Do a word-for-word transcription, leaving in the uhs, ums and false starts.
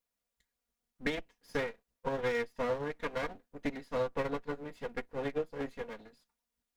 Bit C o de estado de canal utilizado para la transmisión de códigos adicionales.